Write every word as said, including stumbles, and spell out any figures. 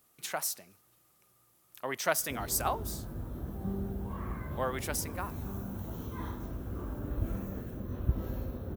trusting? Are we trusting ourselves? Or are we trusting God?